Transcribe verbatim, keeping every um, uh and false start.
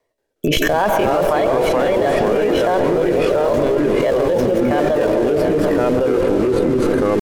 Die Straße überfallen, Schweine, Schulden, Terrorismus kam, Terrorismus kam,